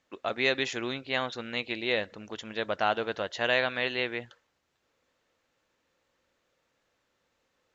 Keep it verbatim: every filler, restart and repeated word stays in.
अभी अभी शुरू ही किया हूँ सुनने के लिए, तुम कुछ मुझे बता दोगे तो अच्छा रहेगा मेरे लिए भी।